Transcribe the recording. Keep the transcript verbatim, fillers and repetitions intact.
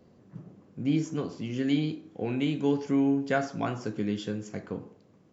these notes usually only go through just one circulation cycle